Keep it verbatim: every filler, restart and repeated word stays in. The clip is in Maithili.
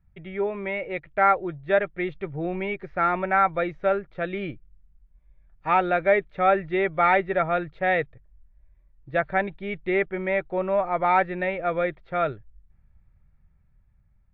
वीडियोमे एकटा उज्जर पृष्ठभूमिक सामना बैसल छलीह आ लगैत छल जे बाजि रहल छथि, जखन कि टेपमे कोनो आवाज नहि अबैत छल।